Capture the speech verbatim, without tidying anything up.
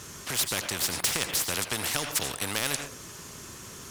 perspectives and tips that have been helpful in managing